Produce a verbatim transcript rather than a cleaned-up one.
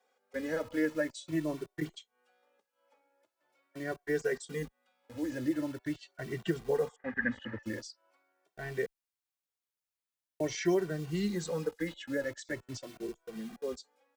when you have players like Sunil on the pitch, when you have players like Sunil, who is a leader on the pitch, and it gives a lot of confidence to the players. And uh, for sure, when he is on the pitch, we are expecting some goals from him, because